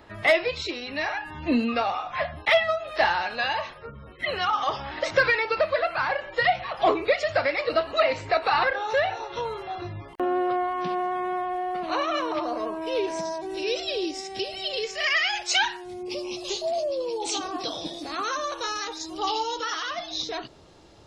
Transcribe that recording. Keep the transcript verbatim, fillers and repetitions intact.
È vicina? No. È lontana? No. Sta venendo da quella parte? O invece sta venendo da questa parte? Oh, kiss, kiss, kiss. Eh, già. Zitto. Tomasz, Tomasz.